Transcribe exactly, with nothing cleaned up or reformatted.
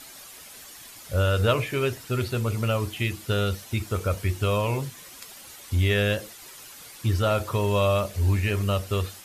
Ďalšiu vec, ktorú sa môžeme naučiť z týchto kapitol, je Izákova húževnatosť